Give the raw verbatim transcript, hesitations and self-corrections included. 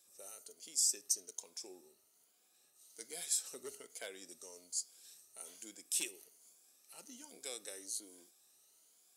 that, and he sits in the control room. The guys who are going to carry the guns and do the kill are the younger guys who